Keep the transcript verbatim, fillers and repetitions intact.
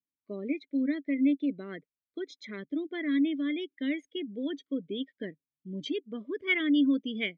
College पूरा करने के बाद कुछ छात्रों पर आने वाले कर्ज के बोझ को देखकर मुझे बहुत हैरानी होती है।